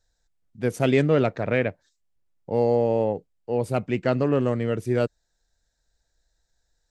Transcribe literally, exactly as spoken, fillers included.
de saliendo de la carrera o, o sea, aplicándolo en la universidad.